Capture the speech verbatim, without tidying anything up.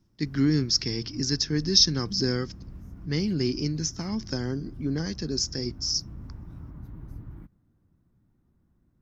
The Groom's Cake is a tradition observed mainly in the southern United States.